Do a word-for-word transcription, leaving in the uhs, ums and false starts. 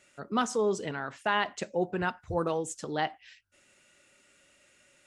muscles and our fat to open up portals to let